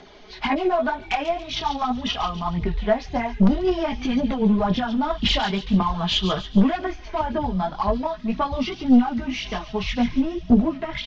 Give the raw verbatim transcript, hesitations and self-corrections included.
Həmin adam əgər nişanlanmış almanı götürərsə, bu niyyətin doğrulacağına işarət kimi anlaşılır. Burada istifadə olunan alma, mifoloji dünya görüşdə xoşbəxtlik, uğur bəxş